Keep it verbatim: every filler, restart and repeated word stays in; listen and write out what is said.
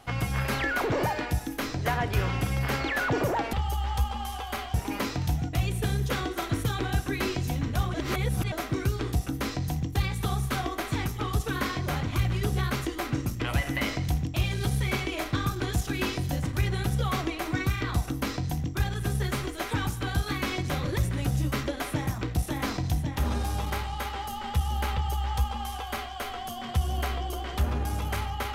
La radio.